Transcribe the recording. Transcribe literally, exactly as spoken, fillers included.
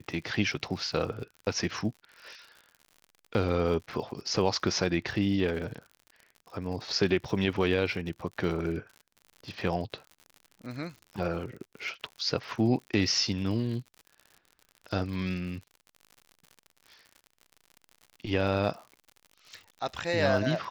été écrit, je trouve ça assez fou. Euh, pour savoir ce que ça décrit, euh, vraiment, c'est les premiers voyages à une époque euh, différente. Mmh. Euh, je trouve ça fou. Et sinon, euh, il y a, Après, y a un euh, livre.